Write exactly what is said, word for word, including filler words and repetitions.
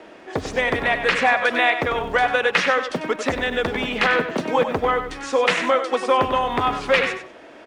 Standing at the tabernacle, rather the church, pretending to be hurt, wouldn't work, so a smirk was all on my face.